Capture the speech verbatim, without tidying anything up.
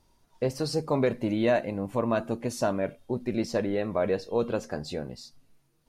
Esto se convertiría en un formato que Summer utilizaría en varias otras canciones.